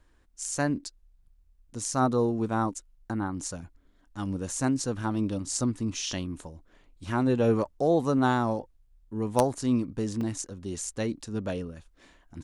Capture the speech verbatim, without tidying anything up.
sent the saddle without an answer, and with a sense of having done something shameful. He handed over all the now revolting business of the estate to the bailiff, and